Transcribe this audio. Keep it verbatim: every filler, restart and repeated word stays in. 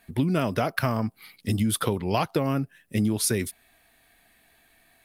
blue nile dot com and use code locked on and you'll save